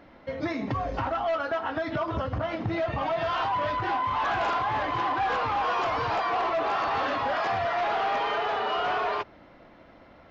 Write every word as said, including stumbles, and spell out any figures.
力打到二人的喊了一种整飞机跑位啦，水镜，水镜。